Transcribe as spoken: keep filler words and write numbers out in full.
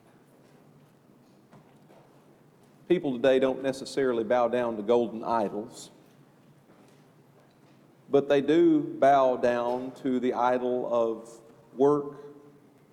People today don't necessarily bow down to golden idols, but they do bow down to the idol of work,